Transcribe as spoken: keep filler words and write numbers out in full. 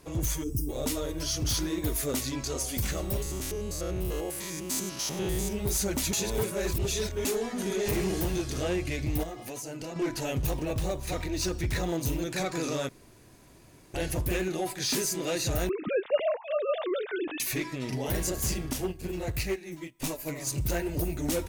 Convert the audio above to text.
Wofür du alleine schon Schläge verdient hast. Wie kann man so einen auf diesen ist halt typisch, ich weiß nicht, ich bin umgehen. Runde drei gegen Mark, was ein Double Time. Pappelapapp, fuck ihn nicht ab, wie kann man so eine Kacke rein? Einfach Bälle drauf geschissen, reiche ein. Ficken. Du eins hat sieben Pump in der Kelly mit Puff. Vergiss mit deinem rumgerappt